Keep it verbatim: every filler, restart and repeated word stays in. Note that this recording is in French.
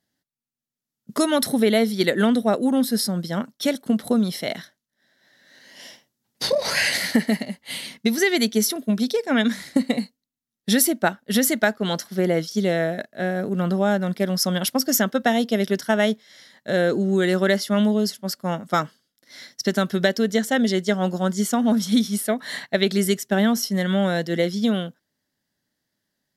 Comment trouver la ville, l'endroit où l'on se sent bien? Quel compromis faire? Mais vous avez des questions compliquées quand même. Je sais pas, je sais pas comment trouver la ville euh, euh, ou l'endroit dans lequel on se sent bien. Je pense que c'est un peu pareil qu'avec le travail euh, ou les relations amoureuses. Je pense qu'en, enfin, c'est peut-être un peu bateau de dire ça, mais j'allais dire en grandissant, en vieillissant, avec les expériences finalement euh, de la vie, on